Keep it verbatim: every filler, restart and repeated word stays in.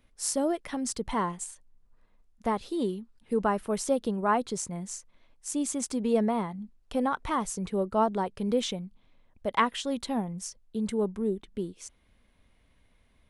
So it comes to pass, that he, who by forsaking righteousness ceases to be a man, cannot pass into a godlike condition, but actually turns into a brute beast.